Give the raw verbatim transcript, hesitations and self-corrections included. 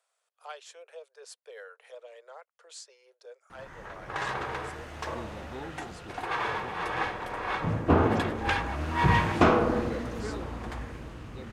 I should have despaired had I not perceived and idolized.